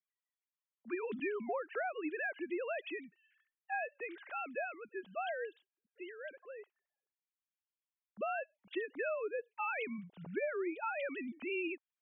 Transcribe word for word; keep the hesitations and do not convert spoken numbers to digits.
We'll do more travel even after the election, as things calm down with this virus, theoretically. But just know that I am very, I am indeed